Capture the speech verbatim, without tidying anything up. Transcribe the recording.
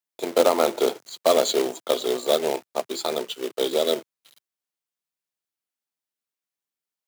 temperamenty. Spala się w każdym zdaniu napisanym czy wypowiedzianym.